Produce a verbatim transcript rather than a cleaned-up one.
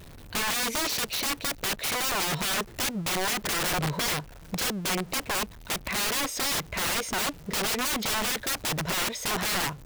अंग्रेजी शिक्षा के पक्ष में माहौल तब बनना प्रारंभ हुआ जब बेंटिक ने अठारह सौ अट्ठाईस में गवर्नर जनरल का पदभार संभाला।